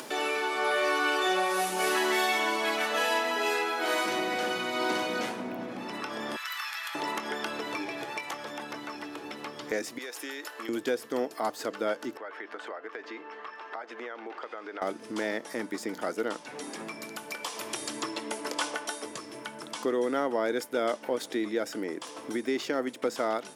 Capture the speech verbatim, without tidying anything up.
S B S ਦੀ news desk ਤੋਂ ਆਪ ਸਭ ਦਾ ਇੱਕ ਵਾਰ ਫਿਰ ਤੋਂ ਸਵਾਗਤ ਹੈ ਜੀ। ਅੱਜ ਦੀਆਂ ਮੁੱਖ ਖਬਰਾਂ ਦੇ ਨਾਲ ਮੈਂ ਐਮ ਪੀ ਸਿੰਘ ਹਾਜ਼ਰ ਹਾਂ। ਕੋਰੋਨਾ ਵਾਇਰਸ ਦਾ ਆਸਟ੍ਰੇਲੀਆ ਸਮੇਤ ਵਿਦੇਸ਼ਾਂ ਵਿੱਚ ਪਸਾਰ